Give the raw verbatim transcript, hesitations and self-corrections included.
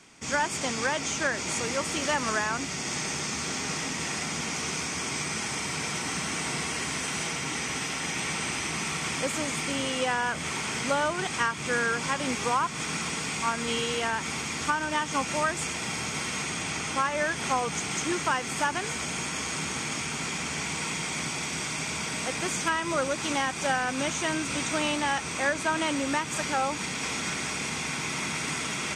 dressed in red shirts, so you'll see them around. This is the uh, load after having dropped on the uh, Tono National Forest fire called two five seven. At this time we're looking at uh, missions between uh, Arizona and New Mexico.